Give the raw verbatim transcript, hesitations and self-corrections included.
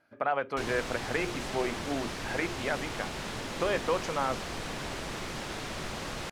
Práve to, že pre hriechy svojich úst, hriechy jazyka, to je to, čo nás